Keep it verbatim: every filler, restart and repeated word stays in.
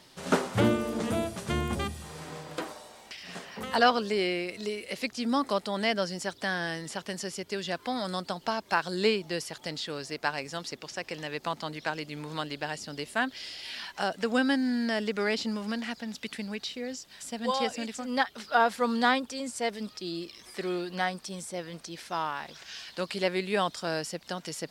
Alors, les, les, effectivement, quand on est dans une certaine, une certaine société au Japon, on n'entend pas parler de certaines choses. Et par exemple, c'est pour ça qu'elle n'avait pas entendu parler du mouvement de libération des femmes. Uh, the Women Liberation Movement happens between which years? seventy and seventy-four? Well, it's not, uh, from nineteen seventy through nineteen seventy-five. Donc, il avait lieu entre soixante et